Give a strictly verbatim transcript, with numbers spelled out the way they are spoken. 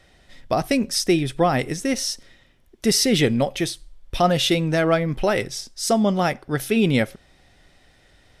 But I think Steve's right. Is this decision not just punishing their own players? Someone like Rafinha,